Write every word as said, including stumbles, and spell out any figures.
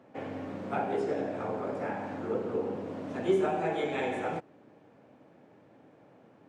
บัตรไปเชิญเขาก็จะลดลงอันที่สำคัญยังไง